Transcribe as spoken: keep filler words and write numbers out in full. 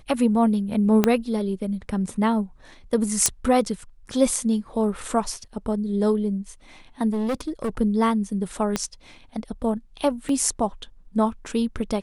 every morning and more regularly than it comes now. There was a spread of glistening hoar frost upon the lowlands and the little open lands in the forest, and upon every spot not tree protected